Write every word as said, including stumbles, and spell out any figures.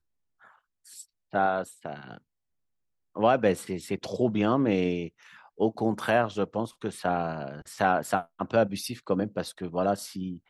Ça, ça, ouais, ben c'est c'est trop bien, mais au contraire, je pense que ça, ça, c'est un peu abusif quand même parce que voilà, si